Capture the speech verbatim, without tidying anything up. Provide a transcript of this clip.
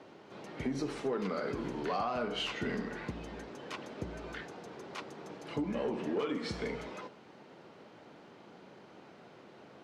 He's a Fortnite live streamer. Who knows what he's thinking?